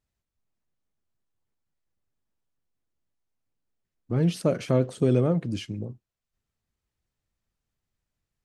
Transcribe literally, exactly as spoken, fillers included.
Ben hiç sa- şarkı söylemem ki dışımdan.